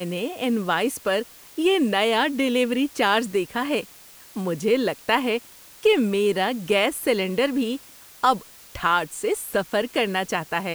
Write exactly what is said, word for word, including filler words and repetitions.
میں نے انوائس پر یہ نیا ڈیلیوری چارج دیکھا ہے۔ مجھے لگتا ہے کہ میرا گیس سلنڈر بھی اب ٹھاٹھ سے سفر کرنا چاہتا ہے۔